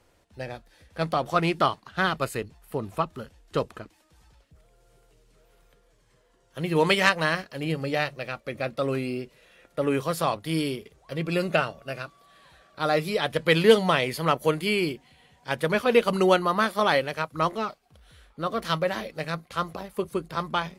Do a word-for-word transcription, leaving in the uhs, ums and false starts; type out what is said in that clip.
นะครับคำตอบข้อนี้ตอบ ห้าเปอร์เซ็นต์ ฝนฟับเลยจบครับอันนี้ถือว่าไม่ยากนะอันนี้ยังไม่ยากนะครับเป็นการตะลุยตะลุยข้อสอบที่อันนี้เป็นเรื่องเก่านะครับอะไรที่อาจจะเป็นเรื่องใหม่สำหรับคนที่อาจจะไม่ค่อยได้คำนวณมามากเท่าไหร่นะครับน้องก็น้องก็ทำไปได้นะครับทำไปฝึกฝึกทำไป